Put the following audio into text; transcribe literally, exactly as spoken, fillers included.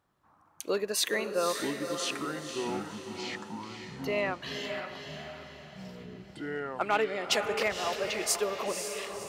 Look at the screen though. Look at the screen though. Damn. Damn. I'm not even gonna check the camera, I'll bet you it's still recording.